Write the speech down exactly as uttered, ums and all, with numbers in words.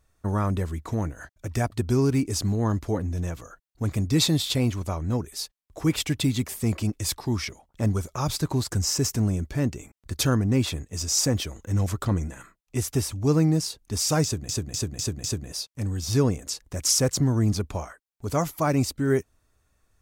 around every corner, adaptability is more important than ever. When conditions change without notice, quick strategic thinking is crucial. And with obstacles consistently impending, determination is essential in overcoming them. It's this willingness, decisiveness, and resilience that sets Marines apart. With our fighting spirit,